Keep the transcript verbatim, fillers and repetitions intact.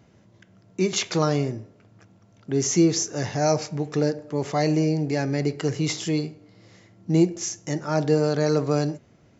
Each client receives a health booklet profiling their medical history, needs and other relevant